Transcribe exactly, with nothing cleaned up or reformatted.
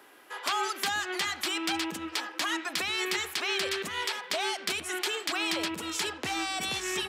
Hold up, now dip it. Poppin' bands and spin it. Bad bitches keep winning. She bad and she